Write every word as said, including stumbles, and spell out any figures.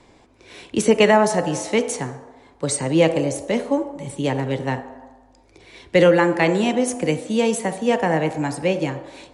Y se quedaba satisfecha, pues sabía que el espejo decía la verdad. Pero Blancanieves crecía y se hacía cada vez más bella,